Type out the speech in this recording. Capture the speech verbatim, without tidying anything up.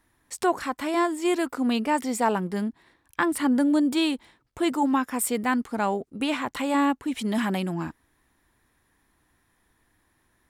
Stock हाथाइया जे रोखोमै गाज्रि जालांदों, आं सानदोंमोन दि फैगौ माखासे दानफोराव बे हाथाइया फैफिन्नो हानाय नङा।